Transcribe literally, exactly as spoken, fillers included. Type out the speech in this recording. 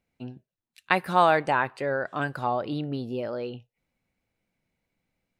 I call our doctor on call immediately.